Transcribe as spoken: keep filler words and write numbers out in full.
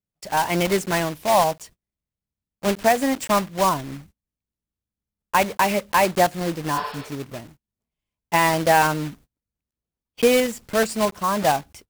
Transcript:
uh, and it is my own fault, when President Trump won, I, I, had, I definitely did not think he would win. And um, his personal conduct